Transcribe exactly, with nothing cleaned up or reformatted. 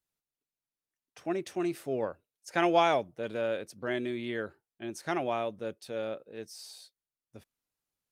twenty twenty-four. It's kind of wild that uh, it's a brand new year, and it's kind of wild that uh, it's the